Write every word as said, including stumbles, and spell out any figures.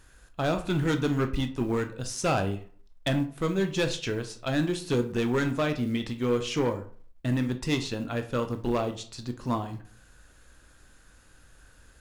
I often heard them repeat the word assai, and from their gestures I understood they were inviting me to go ashore, an invitation I felt obliged to decline.